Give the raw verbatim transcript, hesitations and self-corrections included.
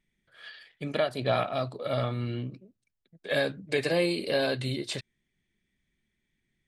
In pratica, eh, ehm, eh, vedrei, eh, di